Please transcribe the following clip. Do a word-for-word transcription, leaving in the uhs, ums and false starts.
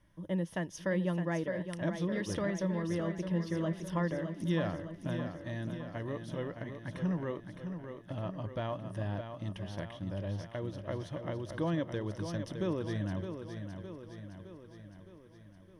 in a sense, for a young writer. Absolutely. Your stories are more real because your life is harder. Yeah, and, and I wrote. So I, I, I kind of wrote. I kind of wrote uh, about that intersection. That as I was, I was, I was going up there with the sensibility, and I.